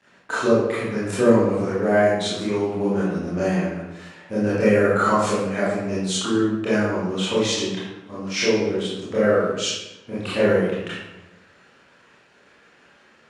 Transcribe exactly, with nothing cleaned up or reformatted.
cloak had been thrown over the rags of the old woman and the man, and the bare coffin, having been screwed down, was hoisted on the shoulders of the bearers and carried